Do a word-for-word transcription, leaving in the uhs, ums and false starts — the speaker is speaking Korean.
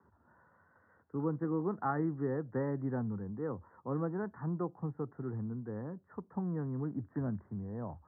두 번째 곡은 아이브의 Bad이라는 노래인데요. 얼마 전에 단독 콘서트를 했는데 초통령임을 입증한 팀이에요.